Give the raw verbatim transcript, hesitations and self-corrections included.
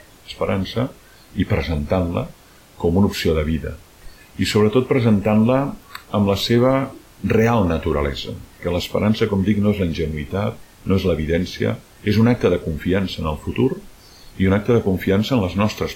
esperança, i presentant-la com una opció de vida. I sobretot presentant-la amb la seva real naturalesa, que l'esperança, com dic, no és la ingenuïtat, no és l'evidència, és un acte de confiança en el futur i un acte de confiança en les nostres